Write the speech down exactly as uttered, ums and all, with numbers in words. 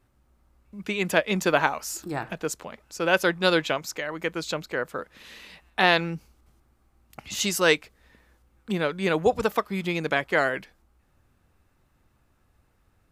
the into into the house. Yeah. At this point, so that's our another jump scare. We get this jump scare of her, and she's like, you know, you know, what the fuck were you doing in the backyard?